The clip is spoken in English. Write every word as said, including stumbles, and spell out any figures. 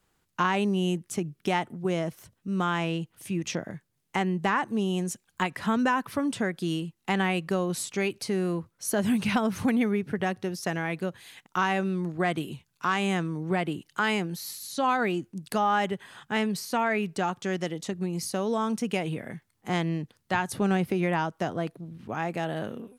I need to get with my future. And that means I come back from Turkey and I go straight to Southern California Reproductive Center. I go, I'm ready. I am ready. I am sorry, God. I am sorry, doctor, that it took me so long to get here. And that's when I figured out that like, I gotta